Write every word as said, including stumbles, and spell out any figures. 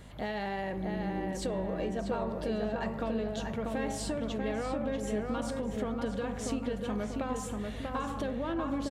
Um, um, so it's about uh, a college professor, Julia Roberts, that must confront a dark secret from her past after one of her